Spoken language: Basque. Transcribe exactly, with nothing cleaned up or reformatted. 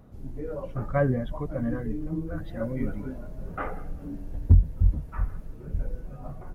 Sukalde askotan erabiltzen da xaboi hori.